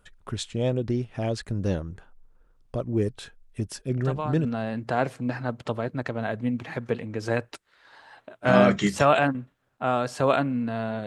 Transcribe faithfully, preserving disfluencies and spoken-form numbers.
Christianity has condemned, but with its ignorant طبعا ministers. آه، انت عارف ان احنا بطبيعتنا كبني ادمين بنحب الانجازات، اه آه اكيد. سواء آه سواء آه